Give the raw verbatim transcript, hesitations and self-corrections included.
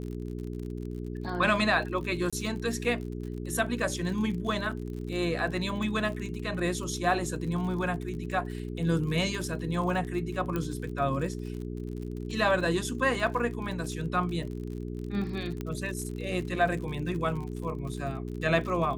Bueno, mira, lo que yo siento es que esta aplicación es muy buena, eh, ha tenido muy buena crítica en redes sociales, ha tenido muy buena crítica en los medios, ha tenido buena crítica por los espectadores y la verdad yo supe de ella por recomendación también. Uh-huh. Entonces eh, te la recomiendo de igual forma, o sea, ya la he probado.